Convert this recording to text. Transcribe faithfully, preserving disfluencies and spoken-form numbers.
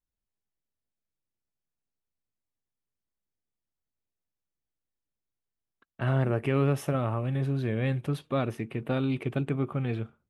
Ah, ¿verdad que vos has trabajado en esos eventos, parce? ¿Qué tal, qué tal te fue con eso?